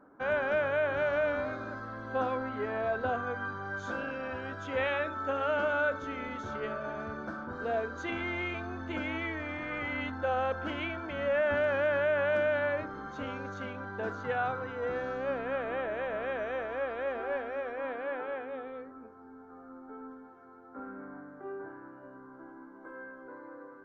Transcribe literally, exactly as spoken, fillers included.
风也冷，时间的局限，冷静地狱的平面，轻轻的香烟。